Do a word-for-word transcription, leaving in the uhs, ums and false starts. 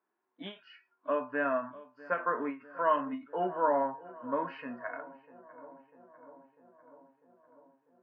each of them separately from the overall motion tab.